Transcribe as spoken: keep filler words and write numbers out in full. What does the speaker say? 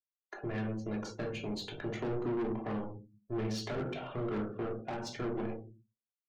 commands and extensions to control Google Chrome, and may start to hunger for a faster way.